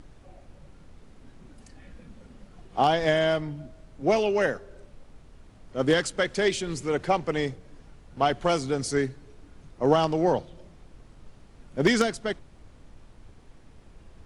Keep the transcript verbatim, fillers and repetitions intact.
I am well aware of the expectations that accompany my presidency around the world. And these expectations